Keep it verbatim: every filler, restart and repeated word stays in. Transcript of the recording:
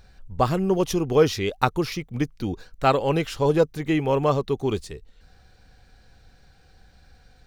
বাহান্ন বছর বয়সে আকস্মিক মৃত্যু তাঁর অনেক সহযাত্রীকেই মর্মাহত করেছে